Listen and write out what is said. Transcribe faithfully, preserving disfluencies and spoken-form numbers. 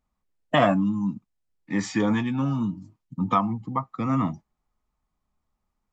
É, não- esse ano ele não, não tá muito bacana, não.